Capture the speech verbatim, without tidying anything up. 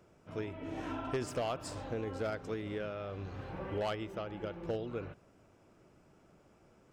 His thoughts and exactly um, why he thought he got pulled. And